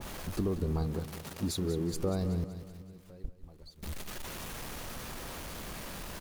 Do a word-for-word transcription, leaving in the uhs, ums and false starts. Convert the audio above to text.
títulos de manga y su revista de anime.